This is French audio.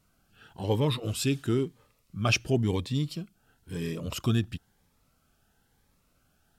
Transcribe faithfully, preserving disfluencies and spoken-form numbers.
En revanche, on sait que MashPro Bureautique, et on se connaît depuis